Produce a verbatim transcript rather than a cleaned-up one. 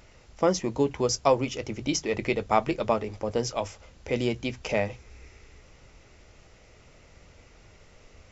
Funds will go towards outreach activities to educate the public about the importance of palliative care